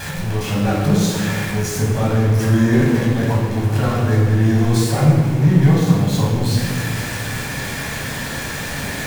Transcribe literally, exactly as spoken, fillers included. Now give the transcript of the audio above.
los relatos este, para influir en la conducta de individuos tan niños como somos.